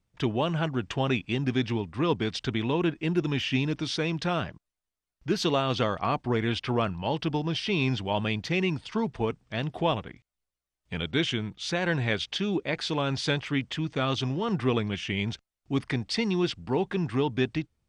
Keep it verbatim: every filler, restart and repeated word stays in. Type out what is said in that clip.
to one hundred twenty individual drill bits to be loaded into the machine at the same time. This allows our operators to run multiple machines while maintaining throughput and quality. In addition, Saturn has two Exelon Century two thousand one drilling machines with continuous broken drill bit detection.